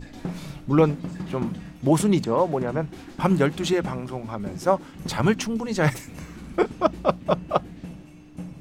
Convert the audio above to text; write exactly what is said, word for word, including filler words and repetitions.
물론 좀 모순이죠. 뭐냐면 밤 열두 시에 방송하면서 잠을 충분히 자야 된다.